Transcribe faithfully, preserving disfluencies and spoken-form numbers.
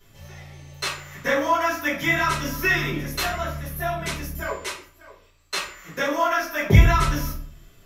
They want us to get out the city. Just tell us, just tell me, just tell me. They want us to get out the city.